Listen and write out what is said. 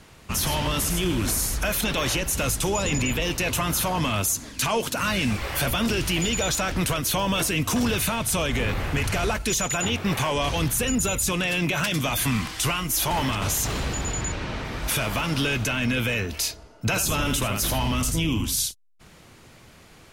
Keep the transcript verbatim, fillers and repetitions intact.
Transformers News. Öffnet euch jetzt das Tor in die Welt der Transformers. Taucht ein, verwandelt die megastarken Transformers in coole Fahrzeuge mit galaktischer Planetenpower und sensationellen Geheimwaffen. Transformers. Verwandle deine Welt. Das waren Transformers News.